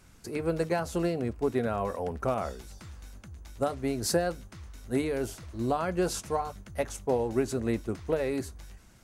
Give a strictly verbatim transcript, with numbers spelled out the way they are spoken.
even the gasoline we put in our own cars. That being said, the year's largest truck expo recently took place